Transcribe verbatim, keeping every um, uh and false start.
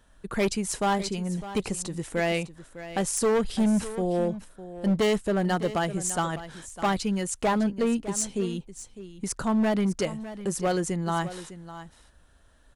Eucrates fighting in the thickest of the fray. I saw him fall, and there fell another by his side, fighting as gallantly as he, his comrade in death as well as in life.